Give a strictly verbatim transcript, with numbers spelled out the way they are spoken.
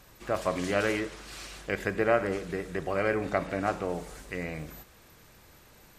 familiares, etcétera, de, de, de poder ver un campeonato en